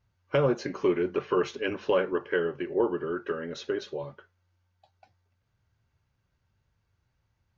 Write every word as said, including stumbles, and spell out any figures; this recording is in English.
Highlights included the first in-flight repair of the orbiter during a spacewalk.